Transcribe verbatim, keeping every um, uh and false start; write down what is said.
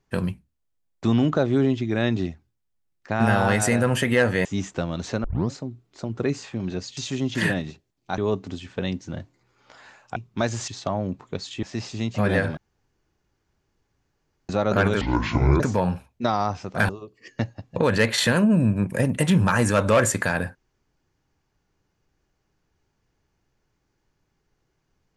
Filme. Tu nunca viu Gente Grande? Não, esse ainda não Cara, cheguei a ver. assista, mano. Você não... São, são três filmes. Assiste Gente Grande. Há outros diferentes, né? Mas assisti só um, porque eu assisti, assisti Gente Grande, mano. Olha, Hora do Hora do... Rush. Muito bom. Nossa, tá Ah, louco. pô, Jack Chan é, é demais, eu adoro esse cara.